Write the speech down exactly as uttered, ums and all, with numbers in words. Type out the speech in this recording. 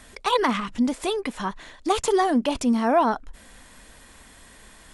Emma happened to think of her, let alone getting her up.